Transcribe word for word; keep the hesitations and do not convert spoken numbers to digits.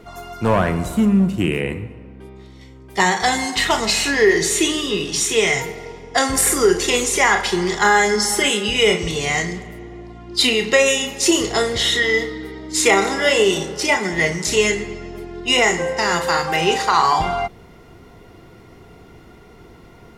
暖心田。感恩创世新语县，恩赐天下平安岁月绵。举杯敬恩师，祥瑞降人间。愿大法美好。